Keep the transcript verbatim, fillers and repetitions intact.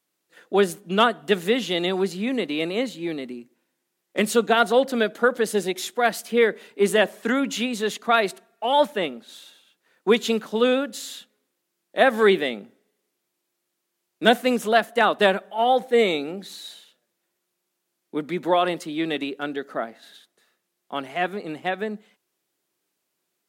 was not division, it was unity and is unity. And so God's ultimate purpose as expressed here is that through Jesus Christ, all things, which includes everything, nothing's left out, that all things would be brought into unity under Christ, on heaven, in heaven